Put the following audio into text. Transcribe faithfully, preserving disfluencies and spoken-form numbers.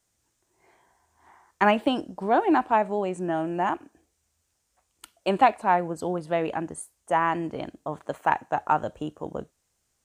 And I think growing up, I've always known that. In fact, I was always very understanding of the fact that other people were